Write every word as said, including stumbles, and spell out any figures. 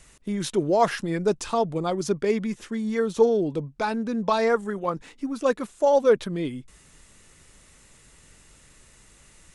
He used to wash me in the tub when I was a baby three years old, abandoned by everyone. He was like a father to me.